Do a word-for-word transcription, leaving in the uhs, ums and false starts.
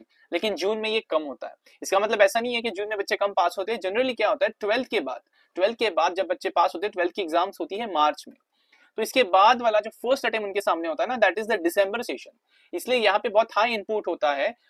लेकिन जून में ये कम होता है। इसका मतलब ऐसा नहीं है कि जून में बच्चे कम पास होते हैं। जनरली क्या होता है, ट्वेल्थ के बाद ट्वेल्थ के बाद जब बच्चे पास होते हैं, ट्वेल्थ की एग्जाम्स होती है मार्च में, तो इसके बाद वाला जो फर्स्ट अटेम्प्ट उनके सामने होता है ना, that is the December session. इसलिए यहाँ पे बहुत हाई इनपुट होता है